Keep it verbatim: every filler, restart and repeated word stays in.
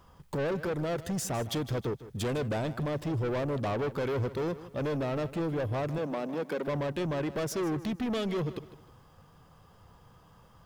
Call કરનારથી સાવચેત હતો, જેણે બેંકમાંથી હોવાનો દાવો કર્યો હતો અને નાણાકીય વ્યવહારને માન્ય કરવા માટે મારી પાસે ઓ ટી પી માંગ્યો હતો.